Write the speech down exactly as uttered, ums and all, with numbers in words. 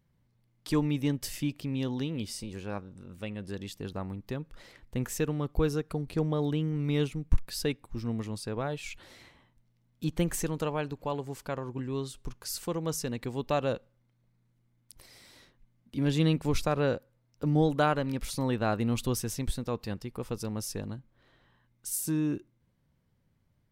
que eu me identifique e me alinhe, e sim, eu já venho a dizer isto desde há muito tempo, tem que ser uma coisa com que eu me alinhe mesmo, porque sei que os números vão ser baixos, e tem que ser um trabalho do qual eu vou ficar orgulhoso, porque se for uma cena que eu vou estar a... Imaginem que vou estar a, a moldar a minha personalidade e não estou a ser cem por cento autêntico a fazer uma cena, se...